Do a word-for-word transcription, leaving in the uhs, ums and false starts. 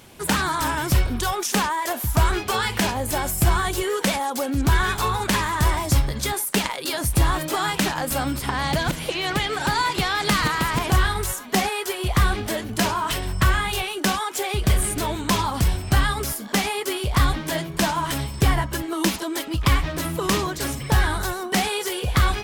Don't try to front, boy, cause I saw you there with my own eyes. Just get your stuff, boy, cause I'm tired of hearing all your lies. Bounce, baby, out the door. I ain't gonna take this no more. Bounce, baby, out the door. Get up and move, don't make me act the fool. Just bounce, baby, out